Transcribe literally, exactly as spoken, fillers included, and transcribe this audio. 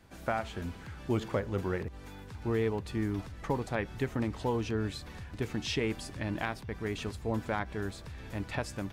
fashion was quite liberating. We're able to prototype different enclosures, different shapes and aspect ratios, form factors, and test them.